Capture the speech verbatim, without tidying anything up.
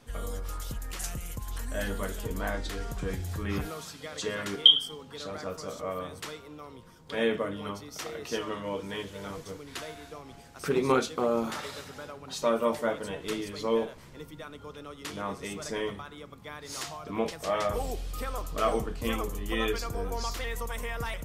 Everybody Kid Magic, Drake Glee, Jerry. Shouts out to uh, everybody, you know. I can't remember all the names right now, but pretty much uh, I started off rapping at eight years old. Now I'm eighteen. The mo uh, what I overcame over the years is